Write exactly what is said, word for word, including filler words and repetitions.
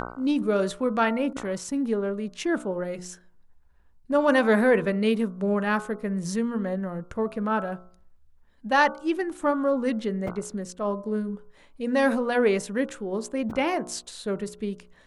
Negroes were by nature a singularly cheerful race. No one ever heard of a native-born African Zimmerman or Torquemada. That even from religion they dismissed all gloom. In their hilarious rituals they danced, so to speak,